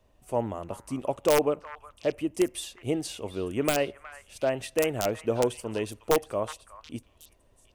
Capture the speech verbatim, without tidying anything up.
van maandag tien oktober. Heb je tips, hints of wil je mij, Stijn Steenhuis, de host van deze podcast,